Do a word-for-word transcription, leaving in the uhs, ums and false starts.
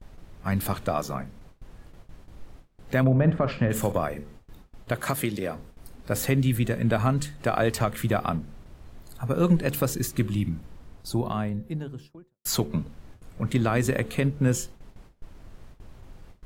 Einfach da sein. Der Moment war schnell vorbei. Der Kaffee leer, das Handy wieder in der Hand, der Alltag wieder an. Aber irgendetwas ist geblieben. So ein inneres Schulterzucken und die leise Erkenntnis,